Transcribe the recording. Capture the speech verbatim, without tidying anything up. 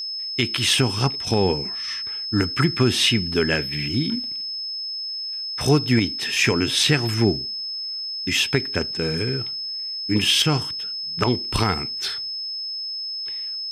et qui se rapproche le plus possible de la vie, produite sur le cerveau du spectateur une sorte d'empreinte.